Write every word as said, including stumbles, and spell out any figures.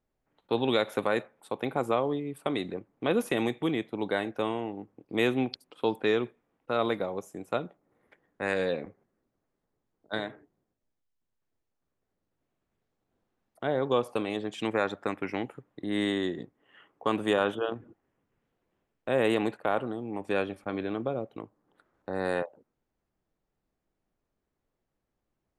Todo lugar que você vai só tem casal e família. Mas assim, é muito bonito o lugar, então, mesmo solteiro, tá legal, assim, sabe? É, é, é, eu gosto também, a gente não viaja tanto junto e quando viaja, é, e é muito caro, né? Uma viagem em família não é barato, não. É,